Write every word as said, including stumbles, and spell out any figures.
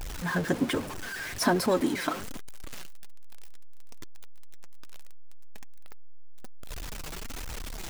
很很久，传错地方。